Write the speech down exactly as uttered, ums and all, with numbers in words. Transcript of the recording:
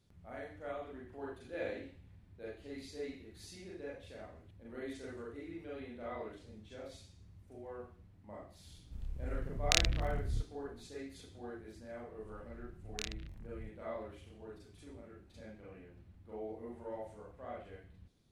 I am proud to report today that K-State exceeded that challenge and raised over eighty million dollars in just four months. And our combined private support and state support is now over one hundred forty million dollars towards a two hundred ten million dollars goal overall for a project